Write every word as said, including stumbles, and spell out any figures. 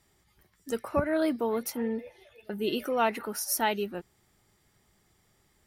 The Quarterly Bulletin of the Ecological Society of